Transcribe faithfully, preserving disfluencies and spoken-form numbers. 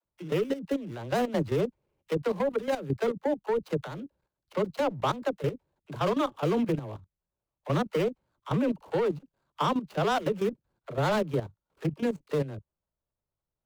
ᱞᱟᱹᱭ ᱞᱟᱹᱭᱛᱮᱧ ᱞᱟᱸᱜᱟᱭᱮᱱᱟ ᱡᱮ ᱮᱛᱚᱦᱚᱵ ᱨᱮᱭᱟᱜ ᱵᱤᱠᱚᱞᱯᱚ ᱠᱚ ᱪᱮᱛᱟᱱ ᱪᱚᱨᱪᱟ ᱵᱟᱝ ᱠᱟᱛᱮ ᱫᱷᱟᱨᱚᱱᱟ ᱟᱞᱚᱢ ᱵᱮᱱᱟᱣᱟ। ᱚᱱᱟᱛᱮ ᱟᱢᱮᱢ ᱠᱷᱚᱡ ᱟᱢ ᱪᱟᱞᱟᱜ ᱞᱟᱹᱜᱤᱫ ᱨᱟᱲᱟ ᱜᱮᱭᱟ ᱯᱷᱤᱴᱱᱮᱥ ᱴᱨᱮᱱᱟᱨ।